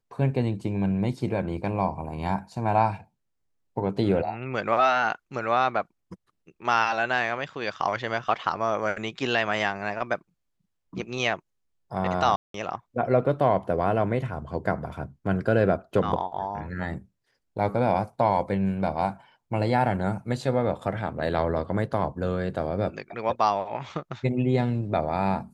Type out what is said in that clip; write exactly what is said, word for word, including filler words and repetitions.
เพื่อนกันจริงๆมันไม่คิดแบบนี้กันหรอกอะไรเงี้ยใช่ไหมล่ะปกติอืมอยู่แล้วเหมือนว่าเหมือนว่าแบบมาแล้วนายก็ไม่คุยกับเขาใช่ไหมเขาถามว่าวันนี้กินอะไรมายังนายก็แบบเงียบอ่ๆไม่ตอบาอย่างนี้เหรอเราเราก็ตอบแต่ว่าเราไม่ถามเขากลับอะครับมันก็เลยแบบจบอ๋บทอง่ายๆเราก็แบบว่าตอบเป็นแบบว่ามารยาทอะเนอะไม่ใช่ว่าแบบเขาถามอะไรเราเราก็ไม่ตอบเลยแต่ว่าแบบนึกนึกว่าเบา เลี่ยงๆแบบว่า